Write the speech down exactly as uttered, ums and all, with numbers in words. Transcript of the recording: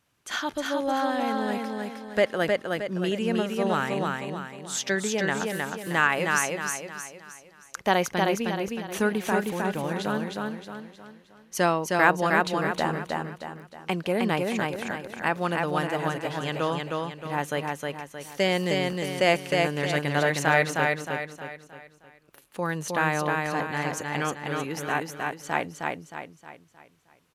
top of top the line, of the line like, like, but like, but like, but medium, like medium of the line, of the line, line sturdy, sturdy enough, enough, knives, knives, knives that I spent, that maybe, I spent maybe thirty-five dollars on. on. So, so grab one, grab or two, one of them, them, them, and get a and knife. Get a knife sharpener. I have one of the ones that has like a handle. handle. It has like has like thin and thick, and then there's like another side side like foreign style cut knives. I don't I don't use that side side side side side.